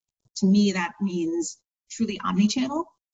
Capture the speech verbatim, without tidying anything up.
To me, that means truly omni-channel.